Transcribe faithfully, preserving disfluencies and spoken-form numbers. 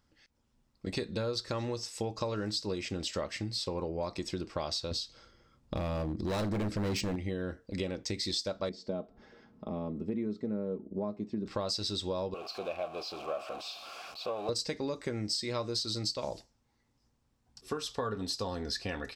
The kit does come with full color installation instructions, so it'll walk you through the process. Um, a lot of good information in here. Again, it takes you step by step. Um, the video is going to walk you through the process as well, but it's good to have this as reference. So let's take a look and see how this is installed. First part of installing this camera